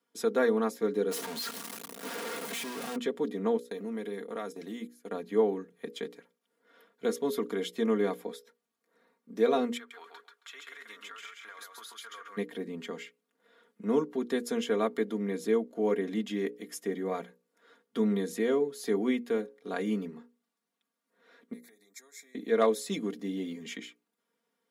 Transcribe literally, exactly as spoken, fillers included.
să dai un astfel de răspuns. Și a început din nou să enumere razele X, radioul, et cetera. Răspunsul creștinului a fost: de la început, cei credincioși le-au spus celor necredincioși: nu-L puteți înșela pe Dumnezeu cu o religie exterioară. Dumnezeu se uită la inimă. Necredincioșii erau siguri de ei înșiși.